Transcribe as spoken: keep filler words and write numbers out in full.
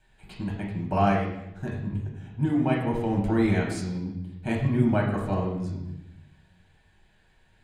I can, I can buy new microphone preamps and, and new microphones. And